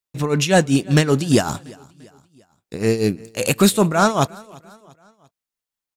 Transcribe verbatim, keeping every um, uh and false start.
tipologia di melodia. Eh, e questo brano ha